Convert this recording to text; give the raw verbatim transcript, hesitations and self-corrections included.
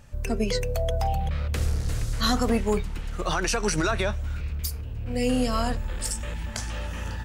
कबीर, हाँ कबीर बोल। हाँ निशा, कुछ मिला क्या? नहीं यार,